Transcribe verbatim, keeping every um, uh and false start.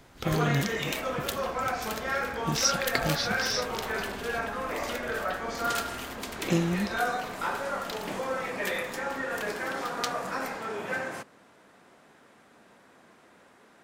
permanently with psychosis in